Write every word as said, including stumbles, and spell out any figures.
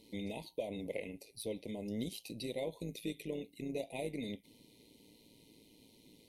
im Nachbarn brennt, sollte man nicht die Rauchentwicklung in der eigenen